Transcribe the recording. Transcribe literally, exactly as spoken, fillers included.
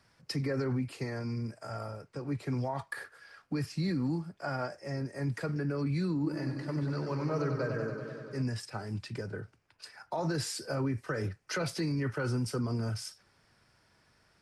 together we can uh, that we can walk with you uh, and and come to know you and come to know one another better in this time together. All this uh, we pray, trusting in your presence among us.